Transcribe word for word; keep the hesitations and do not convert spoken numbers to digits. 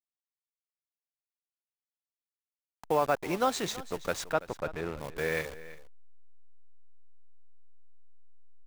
怖がってイノシシとかシカとか出るので、